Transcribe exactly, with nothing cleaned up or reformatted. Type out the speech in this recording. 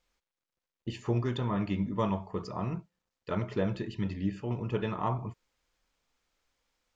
Ich funkelte mein Gegenüber noch kurz an, dann klemmte ich mir die Lieferung unter den Arm und